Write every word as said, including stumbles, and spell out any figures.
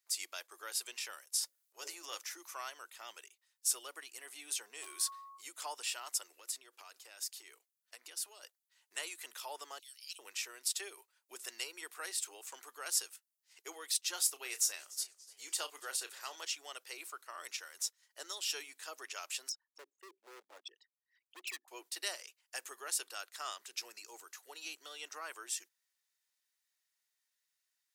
To you by Progressive Insurance. Whether you love true crime or comedy, celebrity interviews or news, you call the shots on what's in your podcast queue. And guess what? Now you can call them on your auto insurance too, with the Name Your Price tool from Progressive. It works just the way it sounds. You tell Progressive how much you want to pay for car insurance, and they'll show you coverage options that fit your budget. Get your quote today at Progressive dot com to join the over twenty-eight million drivers who